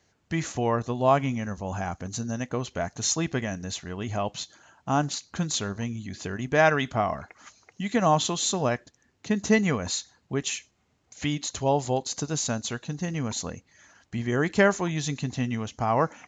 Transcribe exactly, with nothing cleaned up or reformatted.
before the logging interval happens, and then it goes back to sleep again. This really helps on conserving U thirty battery power. You can also select continuous, which feeds twelve volts to the sensor continuously. Be very careful using continuous power.